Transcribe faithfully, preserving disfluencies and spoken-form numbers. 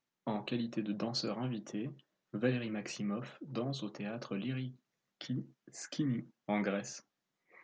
En qualité de danseur invité, Valeri Maximov danse au théâtre Lyriki Skinny en Grèce.